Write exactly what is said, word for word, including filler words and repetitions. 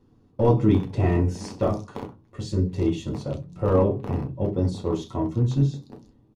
Audrey Tang's stock presentations at Perl and open source conferences